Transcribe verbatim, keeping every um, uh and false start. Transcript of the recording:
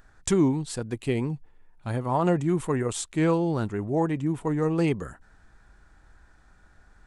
"Two," said the king, "I have honored you for your skill and rewarded you for your labor."